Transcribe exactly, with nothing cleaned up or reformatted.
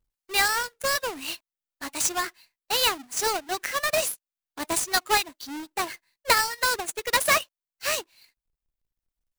にゃーんカードへ。私はエイアンのショー六花です。私の声が気に入ったらダウンロードしてください。はい。